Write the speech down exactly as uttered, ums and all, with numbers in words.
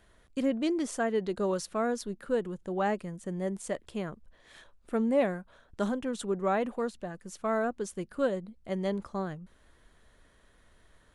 It had been decided to go as far as we could with the wagons and then set camp. From there, the hunters would ride horseback as far up as they could and then climb.